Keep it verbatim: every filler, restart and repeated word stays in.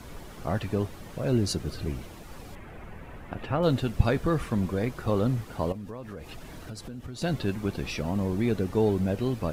Article by Elizabeth Lee. A talented piper from Greg Cullen, Colin Broderick, has been presented with the Sean O'Riordan Gold Medal by